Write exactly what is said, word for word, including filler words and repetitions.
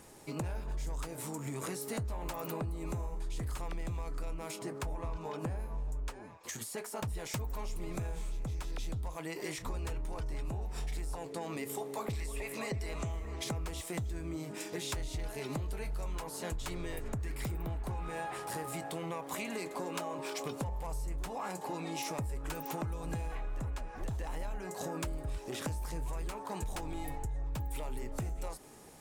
J'aurais voulu rester dans l'anonymat. J'ai cramé ma canne achetée pour la monnaie. Tu le sais que ça devient chaud quand je m'y mets. J'ai parlé et je connais le poids des mots. Je les entends mais faut pas que je les suive mes démons. Jamais je fais demi et je sais gérer mon dré comme l'ancien Jimmy. Décris mon commerce, très vite on a pris les commandes. Je peux pas passer pour un commis, je suis avec le polonais. Derrière le chromie et je resterai vaillant comme promis. V'là les pétasses.